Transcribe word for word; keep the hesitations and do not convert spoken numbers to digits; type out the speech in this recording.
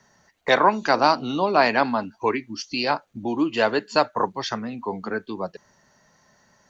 Erronka da nola eraman hori guztia burujabetza proposamen konkretu batera.